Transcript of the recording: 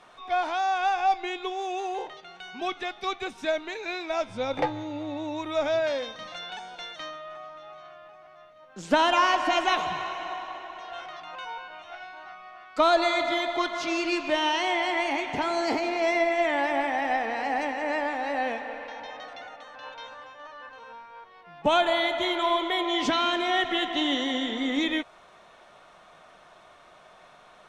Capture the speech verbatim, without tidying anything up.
कहाँ मिलूं, मुझे तुझसे मिलना जरूर है। जरा सा जख्म कॉलेज को चीरी बैठा है, बड़े दिनों में निशाने भी तीर